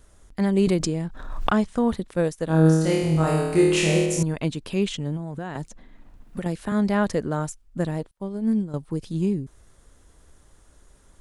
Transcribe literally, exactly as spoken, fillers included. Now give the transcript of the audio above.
And Alida dear, I thought at first that I was taken by your good traits and your education and all that, but I found out at last that I had fallen in love with you.